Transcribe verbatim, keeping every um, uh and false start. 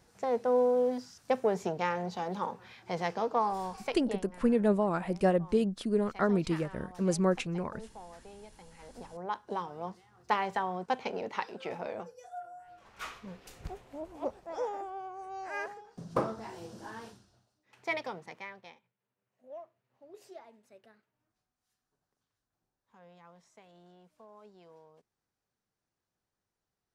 Think that the Queen of Navarre had got a big Huguenot army together and was marching north.